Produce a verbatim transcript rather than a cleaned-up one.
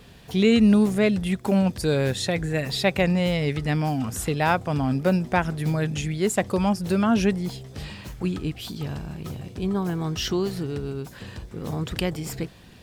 Les nouvelles du conte, chaque, chaque année, évidemment, c'est là pendant une bonne part du mois de juillet. Ça commence demain, jeudi. Oui, et puis il y, y a énormément de choses, euh, en tout cas des spectacles.